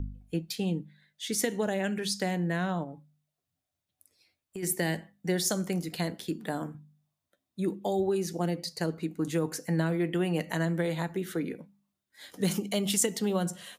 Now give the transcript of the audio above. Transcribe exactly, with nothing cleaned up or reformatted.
eighteen, she said, what I understand now is that there's some things you can't keep down. You always wanted to tell people jokes and now you're doing it. And I'm very happy for you. And she said to me once,